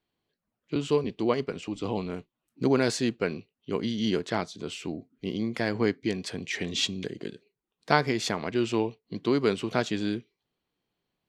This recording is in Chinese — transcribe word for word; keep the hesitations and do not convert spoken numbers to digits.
就是说你读完一本书之后呢，如果那是一本有意义有价值的书，你应该会变成全新的一个人。大家可以想嘛，就是说你读一本书，它其实